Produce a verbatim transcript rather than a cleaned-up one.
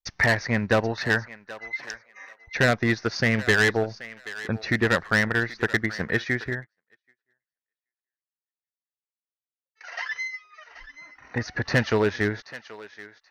It's passing in doubles here. Try not to use the same variable in two different parameters. There could be some issues here. It's potential issues.